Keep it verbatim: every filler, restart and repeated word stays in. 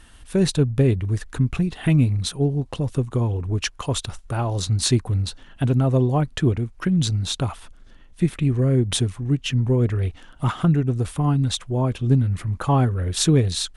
First a bed with complete hangings, all cloth of gold, which cost a thousand sequins, and another like to it of crimson stuff, fifty robes of rich embroidery, a hundred of the finest white linen from Cairo, Suez,